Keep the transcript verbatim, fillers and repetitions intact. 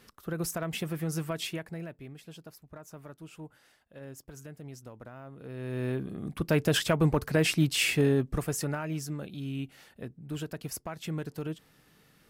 którego staram się wywiązywać jak najlepiej. Myślę, że ta współpraca w ratuszu z prezydentem jest dobra. Tutaj też chciałbym podkreślić profesjonalizm i duże takie wsparcie merytoryczne.